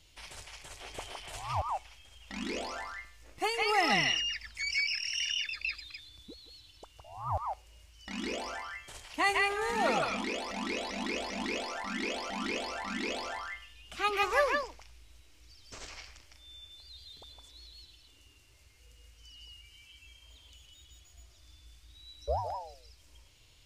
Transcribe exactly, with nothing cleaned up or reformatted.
Penguin! Kangaroo! Kangaroo!